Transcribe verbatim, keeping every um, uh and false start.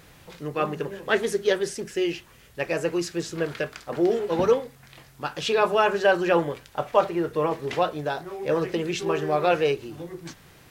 Nunca há muita. Mas às vezes aqui, às vezes cinco, seis. Na casa com isso que fez-se ao mesmo tempo. Ah, um, agora um. Mas chega a voar, às vezes já duas a uma. A parte aqui da Toronto, ainda é onde tenho visto mais no Algarve, é aqui.